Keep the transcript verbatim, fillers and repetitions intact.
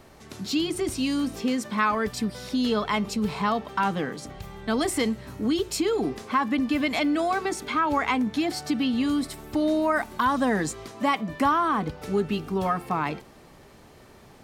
Jesus used his power to heal and to help others. Now listen, we too have been given enormous power and gifts to be used for others, that God would be glorified.